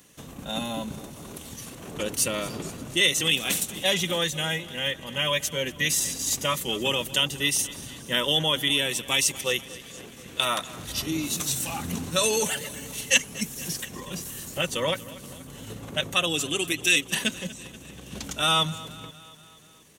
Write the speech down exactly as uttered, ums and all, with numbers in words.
Um, but uh, yeah, so anyway, as you guys know, you know, I'm no expert at this stuff or what I've done to this. You know, all my videos are basically, uh, Jesus fuck, oh, Jesus Christ, that's all right. That puddle was a little bit deep. um,